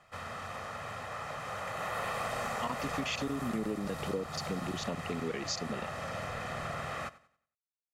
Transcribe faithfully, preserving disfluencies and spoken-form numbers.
Artificial neural networks can do something very similar.